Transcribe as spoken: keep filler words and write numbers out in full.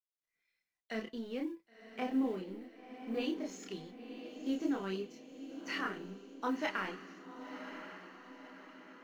Yr un er mwyn neu ddysgu hyd yn oed tan ond fe aeth.